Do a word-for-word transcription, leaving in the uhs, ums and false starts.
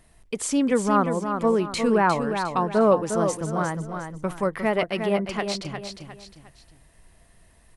It seemed to Ronald fully two hours, although it was less than one, before credit again touched him.